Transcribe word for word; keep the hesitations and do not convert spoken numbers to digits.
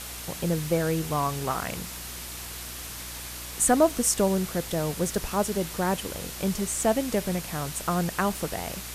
in a very long line. Some of the stolen crypto was deposited gradually into seven different accounts on Alphabay,